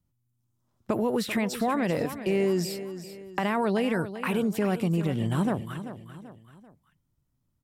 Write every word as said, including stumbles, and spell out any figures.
But what was transformative is an hour later, I didn't feel like I needed another one.